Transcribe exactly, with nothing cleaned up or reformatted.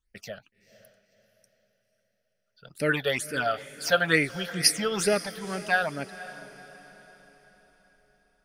can. So thirty days, uh, seven day weekly steal is up if you want that. I'm not.